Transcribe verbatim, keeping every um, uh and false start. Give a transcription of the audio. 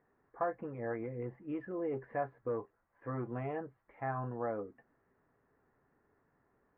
parking area is easily accessible through Lansdowne Road.